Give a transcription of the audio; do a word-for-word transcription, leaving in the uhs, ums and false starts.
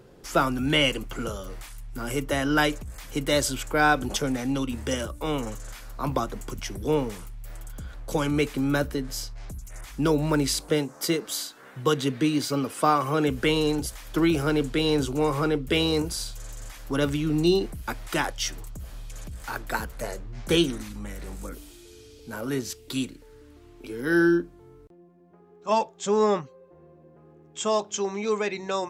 Found the Madden plug. Now hit that like, hit that subscribe, and turn that noti bell on. I'm about to put you on. Coin making methods, no money spent tips, budget beats under five hundred bands, three hundred bands, one hundred bands. Whatever you need, I got you. I got that daily Madden work. Now let's get it. You heard? Talk to him. Talk to him. You already know, man.